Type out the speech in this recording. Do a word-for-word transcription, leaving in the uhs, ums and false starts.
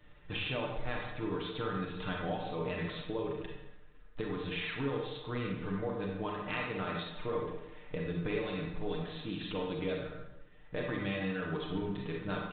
The shell passed through her stern this time also, and exploded. There was a shrill scream from more than one agonized throat, and the bailing and pulling ceased altogether. Every man in her was wounded, if not